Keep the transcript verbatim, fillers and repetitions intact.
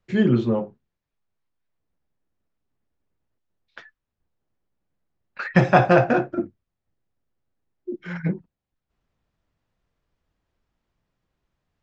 Filhos, não.